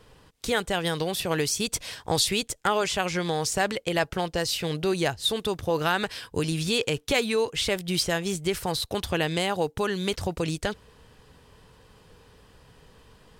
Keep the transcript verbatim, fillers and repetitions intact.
qui interviendront sur le site. Ensuite, un rechargement en sable et la plantation d'Oya sont au programme. Olivier Caillot, chef du service défense contre la mer au pôle métropolitain.